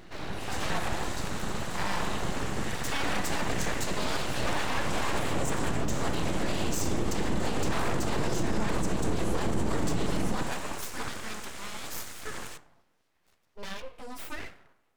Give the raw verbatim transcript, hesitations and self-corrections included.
nine two four